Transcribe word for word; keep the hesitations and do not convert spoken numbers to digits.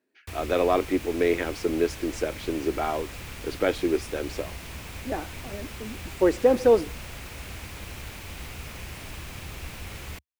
uh, that a lot of people may have some misconceptions about, especially with stem cells. Yeah, for stem cells,